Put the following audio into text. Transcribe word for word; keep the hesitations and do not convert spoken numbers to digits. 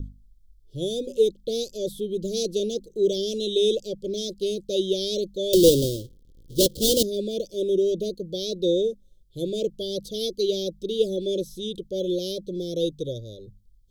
हम एकटा असुविधाजनक उड़ान लेल अपनाकेँ तैयार क' लेलहुँ। जखन हमर अनुरोधक बादो हमर पाछाँक यात्री हमर सीट पर लात मारैत रहल।